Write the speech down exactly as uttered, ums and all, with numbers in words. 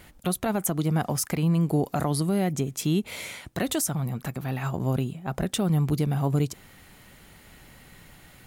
Rozprávať sa budeme o skríningu rozvoja detí. Prečo sa o ňom tak veľa hovorí a prečo o ňom budeme hovoriť?